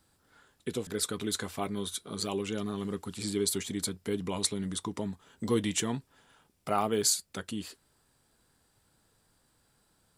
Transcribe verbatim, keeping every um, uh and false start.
Je to grécko-katolícka farnosť založená len v roku tisícdeväťstoštyridsaťpäť blahoslavným biskupom Gojdičom. Práve z takých